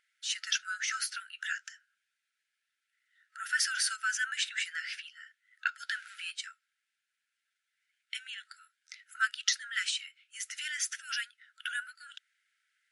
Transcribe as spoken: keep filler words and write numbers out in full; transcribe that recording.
się też moją siostrą i bratem. Profesor Sowa zamyślił się na chwilę, a potem powiedział: Emilko, w magicznym lesie jest wiele stworzeń, które mogą